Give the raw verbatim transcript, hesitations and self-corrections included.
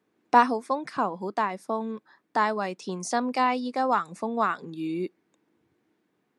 八號風球好大風，大圍田心街依家橫風橫雨